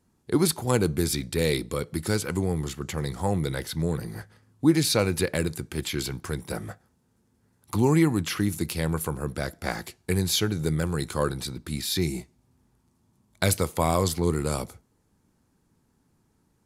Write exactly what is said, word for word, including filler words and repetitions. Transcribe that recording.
It was quite a busy day, but because everyone was returning home the next morning, we decided to edit the pictures and print them. Gloria retrieved the camera from her backpack and inserted the memory card into the P C. As the files loaded up,